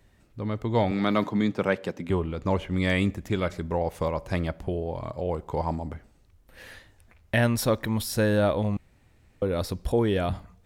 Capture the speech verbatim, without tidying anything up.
De är på gång, men de kommer ju inte räcka till guldet. Norrköping är inte tillräckligt bra för att hänga på A I K och Hammarby. En sak jag måste säga om alltså Poja.